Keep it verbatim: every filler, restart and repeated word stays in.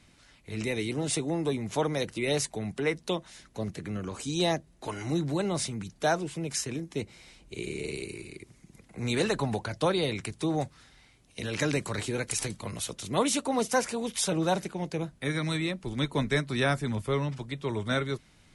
el día de ayer. Un segundo informe de actividades completo, con tecnología, con muy buenos invitados, un excelente eh, nivel de convocatoria el que tuvo el alcalde de Corregidora, que está ahí con nosotros. Mauricio, ¿cómo estás? Qué gusto saludarte, ¿cómo te va? Edgar, muy bien, pues muy contento, ya se nos fueron un poquito los nervios.